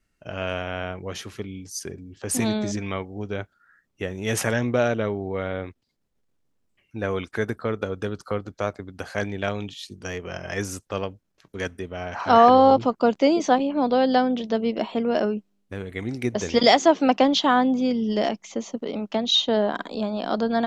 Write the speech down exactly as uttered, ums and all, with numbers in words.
آه واشوف الفاسيلتيز امم. الموجوده. يعني يا سلام بقى لو آه لو الكريدت كارد او الديبت كارد بتاعتي بتدخلني لاونج، ده يبقى عز الطلب بجد، يبقى حاجه حلوه اه، قوي. فكرتني صحيح، موضوع اللاونج ده بيبقى حلو قوي. ده يبقى جميل جدا بس يعني. للاسف ما كانش عندي الاكسس، ما كانش يعني اقدر ان انا